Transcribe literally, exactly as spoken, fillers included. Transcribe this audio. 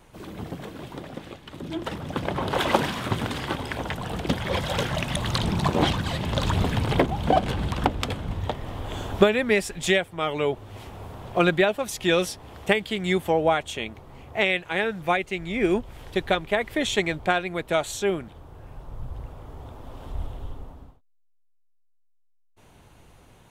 My name is Jeff Marlowe. On behalf of Skills, thanking you for watching. And I am inviting you to come kayak fishing and paddling with us soon.